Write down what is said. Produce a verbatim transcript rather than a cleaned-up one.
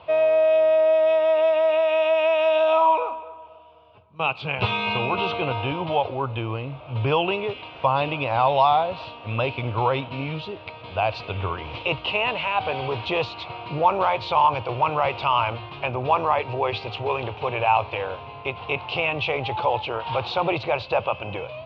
My town. So we're just going to do what we're doing, building it, finding allies, and making great music. That's the dream. It can happen with just one right song at the one right time and the one right voice that's willing to put it out there. It, it can change a culture, but somebody's got to step up and do it.